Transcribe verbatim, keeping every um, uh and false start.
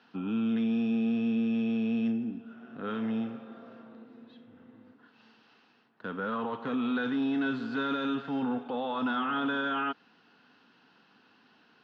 آمين. تبارك الذي نزل الفرقان على